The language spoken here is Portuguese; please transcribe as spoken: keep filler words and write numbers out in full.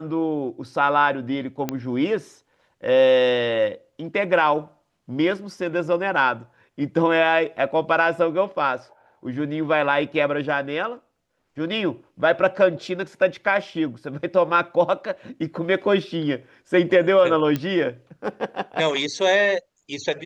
o salário dele como juiz é, integral, mesmo sendo exonerado. Então é a, é a comparação que eu faço. O Juninho vai lá e quebra a janela. Juninho, vai pra cantina que você tá de castigo. Você vai tomar coca e comer coxinha. Você entendeu a analogia? Não, isso é, isso é